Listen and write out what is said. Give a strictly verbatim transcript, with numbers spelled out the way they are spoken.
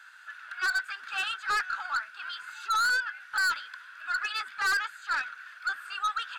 Now let's engage our core. Give me strong body. Marina's bow to stern. Let's see what we can